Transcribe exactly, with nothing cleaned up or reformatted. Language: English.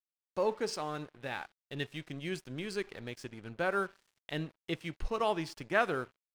focus on that. And if you can use the music, it makes it even better. And if you put all these together,